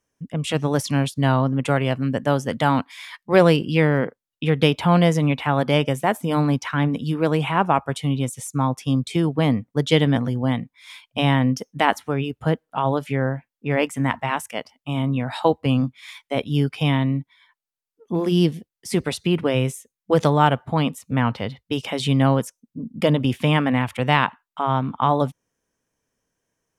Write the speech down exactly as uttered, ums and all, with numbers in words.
I'm sure the listeners know, the majority of them, but those that don't, really your your Daytonas and your Talladegas, that's the only time that you really have opportunity as a small team to win, legitimately win. And that's where you put all of your your eggs in that basket, and you're hoping that you can leave super speedways with a lot of points mounted, because you know it's going to be famine after that. Um, all of